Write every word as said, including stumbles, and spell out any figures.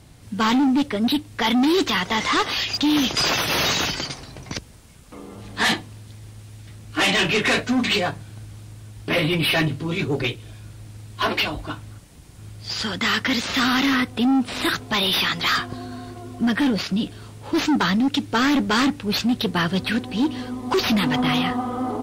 बालू में कंघी करना ही चाहता था कि आईना गिरकर टूट गया, पहली निशानी पूरी हो गई। अब क्या होगा? सौदागर सारा दिन सख्त परेशान रहा, मगर उसने हुस्न बानो के बार बार पूछने के बावजूद भी कुछ न बताया।